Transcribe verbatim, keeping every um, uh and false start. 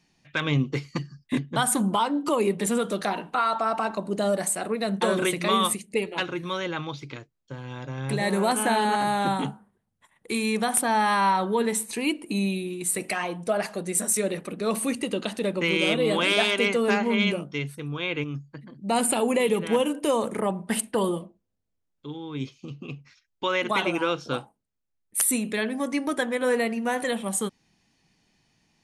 Exactamente. Vas a un banco y empezás a tocar, pa, pa, pa, computadoras, se arruinan Al todo, se cae el ritmo, al sistema. ritmo de la música. Claro, vas Tararara. a... Y vas a Wall Street y se caen todas las cotizaciones, porque vos fuiste, tocaste una Se computadora y arruinaste muere todo el esa mundo. gente, se mueren. Vas a un Mira, aeropuerto, rompes todo. uy, poder Guarda. peligroso. Gua- Sí, pero al mismo tiempo también lo del animal tenés razón.